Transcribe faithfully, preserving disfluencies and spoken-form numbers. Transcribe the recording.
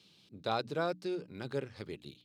دادرا تہٕ نٔگر ہوےلی